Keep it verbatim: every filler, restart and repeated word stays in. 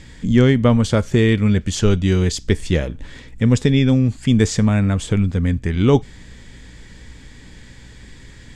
Y hoy vamos a hacer un episodio especial. Hemos tenido un fin de semana absolutamente loco.